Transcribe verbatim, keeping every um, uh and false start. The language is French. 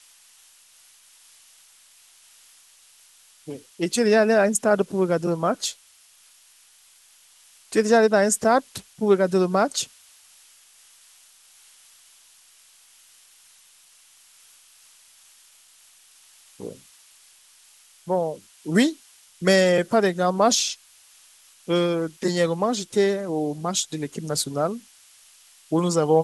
Et tu es déjà allé à un stade pour regarder le match? Tu es déjà allé dans un stade pour regarder le match? Bon, oui, mais pas des grands matchs. Euh, dernièrement, j'étais au match de l'équipe nationale où nous avons